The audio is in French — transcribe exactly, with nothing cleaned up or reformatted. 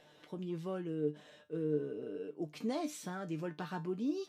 Premier vol euh, euh, au C N E S, hein, des vols paraboliques.